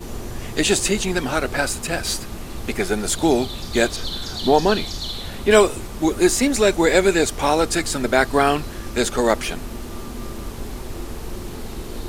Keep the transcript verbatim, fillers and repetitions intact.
It's just teaching them how to pass the test, because then the school gets more money. You know, it seems like wherever there's politics in the background, there's corruption.